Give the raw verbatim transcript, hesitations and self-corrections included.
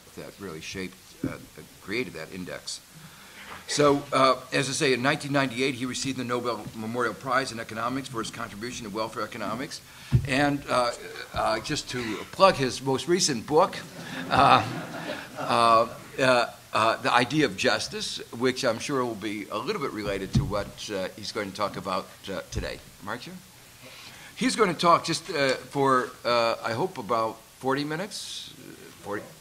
that really shaped, uh, created that index. So, uh, as I say, in nineteen ninety-eight, he received the Nobel Memorial Prize in Economics for his contribution to welfare economics. And uh, uh, just to plug his most recent book, uh, uh, uh, uh, The Idea of Justice, which I'm sure will be a little bit related to what uh, he's going to talk about uh, today. Marcia? He's going to talk just uh, for, uh, I hope, about forty minutes, forty,